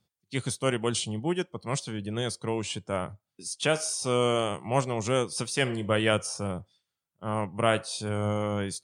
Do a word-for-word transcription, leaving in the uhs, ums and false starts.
таких историй больше не будет, потому что введены эскроу-счета. Сейчас э, можно уже совсем не бояться э, брать э,